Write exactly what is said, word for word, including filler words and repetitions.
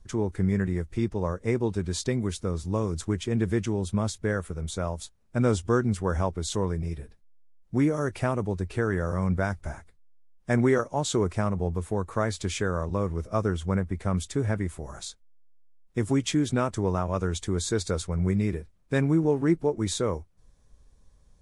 virtual community of people are able to distinguish those loads which individuals must bear for themselves, and those burdens where help is sorely needed. We are accountable to carry our own backpack. And we are also accountable before Christ to share our load with others when it becomes too heavy for us. If we choose not to allow others to assist us when we need it, then we will reap what we sow.